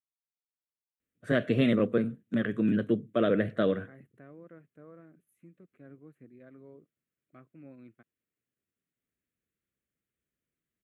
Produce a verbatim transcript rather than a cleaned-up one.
O sea, ¿qué género, pues, me recomiendas tú para verla a esta hora? A esta hora, a esta hora, siento que algo sería algo más como infantil.